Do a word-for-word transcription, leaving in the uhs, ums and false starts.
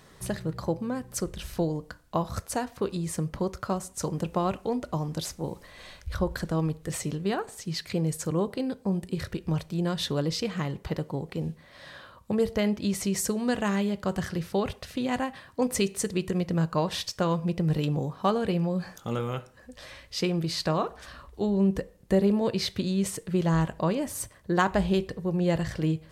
Herzlich willkommen zu der Folge achtzehn von unserem Podcast «Sonderbar und anderswo». Ich hocke hier mit der Silvia, sie ist Kinesiologin, und ich bin Martina, schulische Heilpädagogin. Und wir führen unsere Sommerreihe gerade ein bisschen fortführen und sitzen wieder mit einem Gast hier, mit dem Remo. Hallo Remo. Hallo. Schön, bist du da. Und der Remo ist bei uns, weil er auch ein Leben hat, das wir ein bisschen